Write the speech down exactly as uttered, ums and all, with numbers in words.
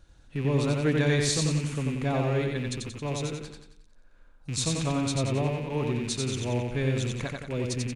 He was every day summoned from the gallery into the closet, and sometimes had long audiences while peers were kept waiting